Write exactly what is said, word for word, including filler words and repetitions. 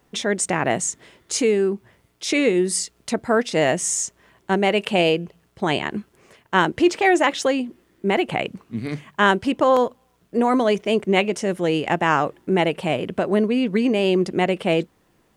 insured status to choose to purchase a Medicaid plan. Um, Peach Care is actually Medicaid. Mm-hmm. Um, people normally think negatively about Medicaid, but when we renamed Medicaid